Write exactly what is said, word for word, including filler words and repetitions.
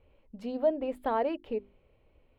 ਜੀਵਨ ਦੇ ਸਾਰੇ ਖੇਤਰਾਂ